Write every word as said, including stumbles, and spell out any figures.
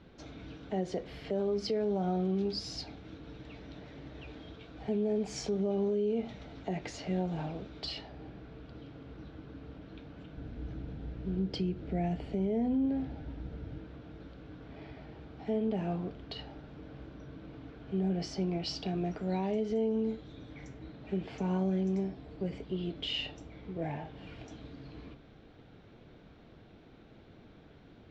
as it fills your lungs, and then slowly exhale out. Deep breath in and out, noticing your stomach rising and falling with each breath.